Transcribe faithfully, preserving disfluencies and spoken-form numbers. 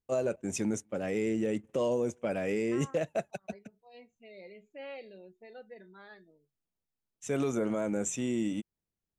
toda la atención es para ella y todo es para ella. Ay, no puede ser, es celos, celos de hermanos. Celos de hermana, sí.